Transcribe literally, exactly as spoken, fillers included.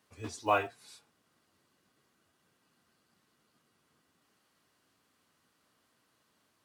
of his life.